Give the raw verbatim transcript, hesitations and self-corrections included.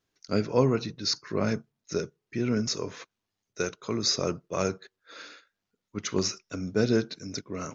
I've already described the appearance of that colossal bulk which was embedded in the ground.